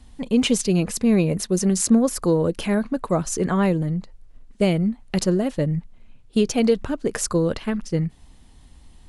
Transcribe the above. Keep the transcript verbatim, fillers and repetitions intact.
An interesting experience was in a small school at Carrickmacross in Ireland. Then, at eleven, he attended public school at Hampton.